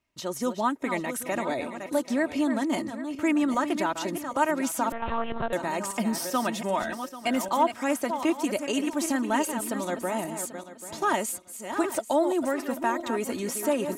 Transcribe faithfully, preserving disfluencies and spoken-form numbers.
you'll want for your next getaway, like European linen, premium luggage options, buttery soft leather bags, and so much more. And it's all priced at fifty to eighty percent less than similar brands. Plus, Quince only works with factories that use safe and